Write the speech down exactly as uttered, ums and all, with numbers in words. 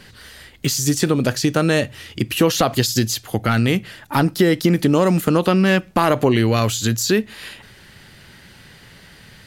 Η συζήτηση εντωμεταξύ ήταν η πιο σάπια συζήτηση που έχω κάνει, αν και εκείνη την ώρα μου φαινόταν πάρα πολύ wow συζήτηση.